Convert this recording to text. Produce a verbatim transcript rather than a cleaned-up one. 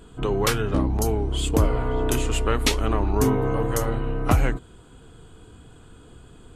The way that I move, swag, disrespectful and I'm rude, okay? I had